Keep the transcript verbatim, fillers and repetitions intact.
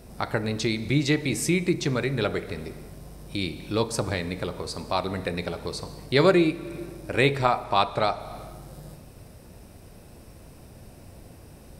అక్కడి నుంచి BJP seat ఇచ్చి మరీ నిలబెట్టింది ఈ లోక్సభ ఎన్నికల కోసం, పార్లమెంట్ ఎన్నికల కోసం. ఎవరి రేఖ పాత్ర